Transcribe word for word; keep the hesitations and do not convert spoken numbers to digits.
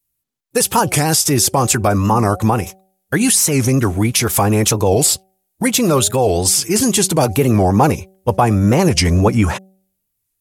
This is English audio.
This podcast is sponsored by Monarch Money. Are you saving to reach your financial goals? Reaching those goals isn't just about getting more money, but by managing what you have.